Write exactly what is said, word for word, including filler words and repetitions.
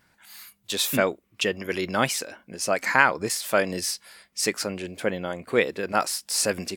just felt mm. generally nicer. And it's like, how? This phone is six hundred twenty-nine quid, and that's seventy